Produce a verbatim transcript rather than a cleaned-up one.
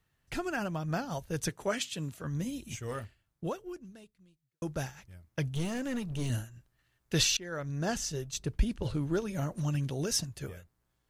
coming out of my mouth, it's a question for me. Sure. What would make me go back yeah. again and again to share a message to people who really aren't wanting to listen to yeah. it?